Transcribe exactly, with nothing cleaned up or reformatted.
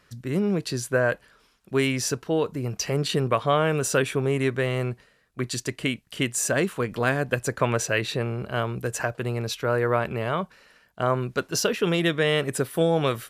bin, which is that we support the intention behind the social media ban, which is to keep kids safe. We're glad that's a conversation um, that's happening in Australia right now. Um, but the social media ban, it's a form of